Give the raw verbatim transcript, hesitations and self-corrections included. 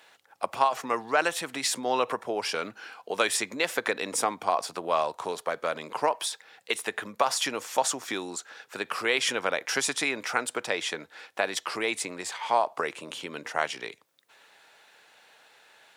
Apart from a relatively smaller proportion, although significant in some parts of the world caused by burning crops, it's the combustion of fossil fuels for the creation of electricity and transportation that is creating this heartbreaking human tragedy.